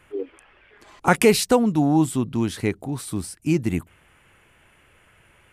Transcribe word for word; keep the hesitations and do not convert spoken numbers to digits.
A questão do uso dos recursos hídricos